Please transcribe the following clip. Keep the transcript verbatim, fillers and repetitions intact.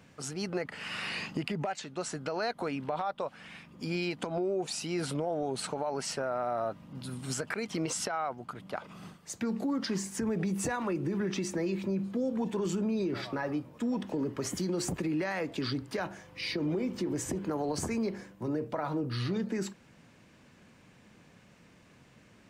Звідник, який бачить досить далеко і багато, і тому всі знову сховалися в закриті місця, в укриття. Спілкуючись з цими бійцями і дивлячись на їхній побут, розумієш, навіть тут, коли постійно стріляють і життя щомиті висить на волосині, вони прагнуть жити.